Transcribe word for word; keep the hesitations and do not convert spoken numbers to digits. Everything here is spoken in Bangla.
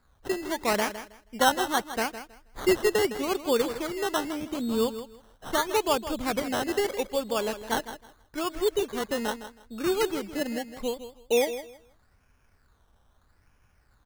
চূর্ণ করা, ডানা হাতটা, শিশুদের জোর করে সৈন্যবাহিনীতে নিয়োগ, সংঘবদ্ধভাবে নারীদের ওপর বলাৎকার প্রভৃতি ঘটনা গৃহযুদ্ধের মুখ্য ও